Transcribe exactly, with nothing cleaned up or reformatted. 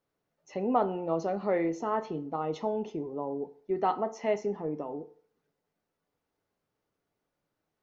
請問我想去沙田大涌橋路，要搭乜車先去到